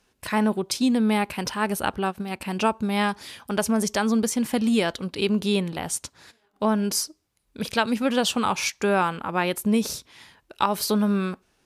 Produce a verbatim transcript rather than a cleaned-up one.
keine Routine mehr, kein Tagesablauf mehr, kein Job mehr und dass man sich dann so ein bisschen verliert und eben gehen lässt. Und ich glaube, mich würde das schon auch stören, aber jetzt nicht auf so einem